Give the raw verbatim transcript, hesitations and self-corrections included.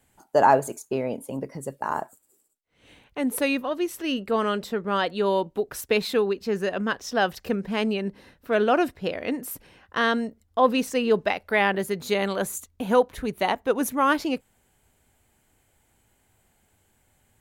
that I was experiencing because of that. And so you've obviously gone on to write your book Special, which is a much-loved companion for a lot of parents. Um, obviously, your background as a journalist helped with that, but was writing a